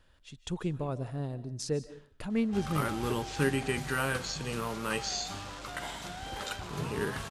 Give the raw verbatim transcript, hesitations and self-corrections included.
She took him by the hand and said, "Come in with me." Our little thirty gig drive sitting all nice in here.